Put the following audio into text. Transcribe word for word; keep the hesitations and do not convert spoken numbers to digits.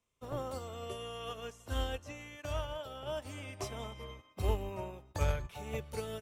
साजी रहिछ मो पाखे।